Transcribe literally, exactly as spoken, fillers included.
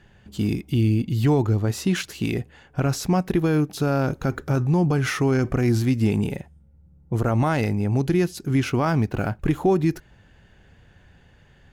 и Йога Васиштхи рассматриваются как одно большое произведение. В Рамаяне мудрец Вишвамитра приходит